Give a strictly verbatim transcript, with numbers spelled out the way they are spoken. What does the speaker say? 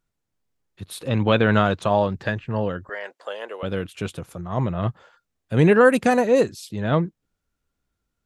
It's and whether or not it's all intentional or grand planned or whether it's just a phenomena. I mean, it already kind of is, you know.